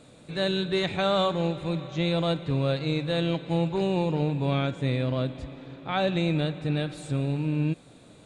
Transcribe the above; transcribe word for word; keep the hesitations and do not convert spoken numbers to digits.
إذا البحار فجرت وإذا القبور بعثرت علمت نفس